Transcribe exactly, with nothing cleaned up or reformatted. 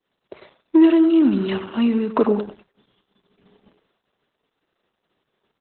Верни меня в мою игру.